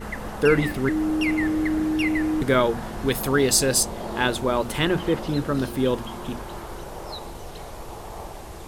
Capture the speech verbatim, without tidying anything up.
thirty-three to go with three assists as well. ten of fifteen from the field. He